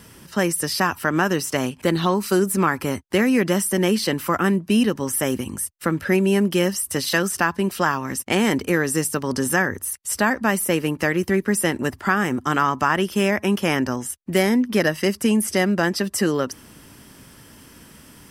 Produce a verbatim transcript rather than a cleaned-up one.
place to shop for Mother's Day than Whole Foods Market. They're your destination for unbeatable savings, from premium gifts to show-stopping flowers and irresistible desserts. Start by saving thirty-three percent with Prime on all body care and candles. Then get a fifteen-stem bunch of tulips